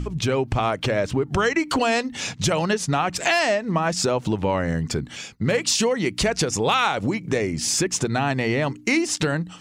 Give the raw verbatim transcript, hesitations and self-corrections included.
of Joe podcast with Brady Quinn, Jonas Knox, and myself, LeVar Arrington. Make sure you catch us live weekdays, six to nine a.m. Eastern